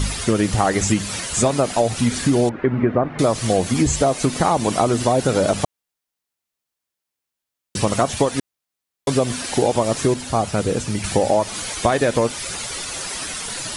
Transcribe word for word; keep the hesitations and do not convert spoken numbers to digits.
nur den Tagessieg, sondern auch die Führung im Gesamtklassement. Wie es dazu kam und alles weitere erfahren von Radsport, unserem Kooperationspartner, der ist nämlich vor Ort bei der Deutschen